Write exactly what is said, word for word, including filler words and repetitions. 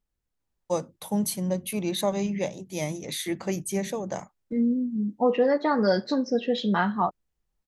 我通勤的距离稍微远一点也是可以接受的。嗯，我觉得这样的政策确实蛮好。